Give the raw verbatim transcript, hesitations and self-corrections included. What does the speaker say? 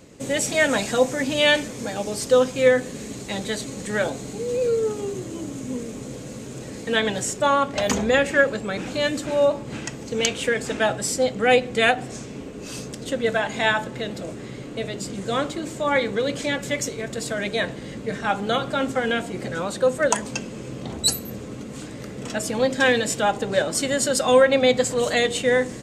This hand, my helper hand, my elbow's still here, and just drill. And I'm going to stop and measure it with my pen tool to make sure it's about the same, right depth. It should be about half a pen tool. If it's, you've gone too far, you really can't fix it, you have to start again. If you have not gone far enough, you can always go further. That's the only time I'm going to stop the wheel. See, this has already made this little edge here.